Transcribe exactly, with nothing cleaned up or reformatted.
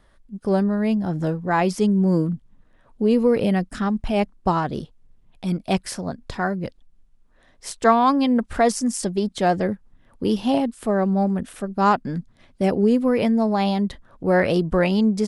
glimmering of the rising moon, we were in a compact body, an excellent target. Strong in the presence of each other, we had for a moment forgotten that we were in the land where a brain